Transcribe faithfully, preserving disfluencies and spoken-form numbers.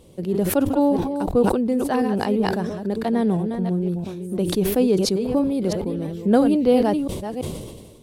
Da farko akwai kundin tsarin ayyuka na ƙananan hukumomi da ke fayyace komai da komai, nauyin da ya rataya